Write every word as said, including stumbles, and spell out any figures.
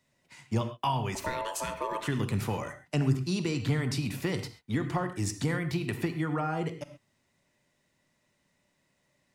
You'll always find exactly what you're looking for. And with eBay Guaranteed Fit, your part is guaranteed to fit your ride